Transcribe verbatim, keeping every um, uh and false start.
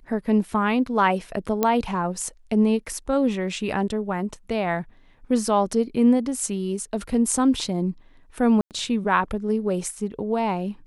Her confined life at the lighthouse and the exposure she underwent there resulted in the disease of consumption, from which she rapidly wasted away.